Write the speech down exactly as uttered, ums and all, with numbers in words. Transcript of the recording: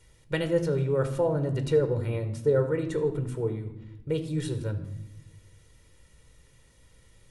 Benedetto, you are fallen into terrible hands. They are ready to open for you. Make use of them.